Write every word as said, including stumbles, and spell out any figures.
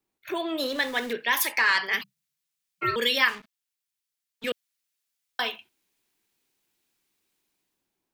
พรุ่งนี้มันวันหยุดราชการนะรู้หรือยังหยุดด้วย